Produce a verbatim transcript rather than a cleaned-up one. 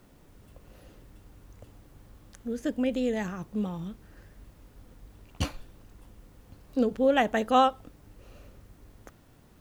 รู้สึกไม่ดีเลยค่ะคุณหมอหนูพูดอะไรไปก็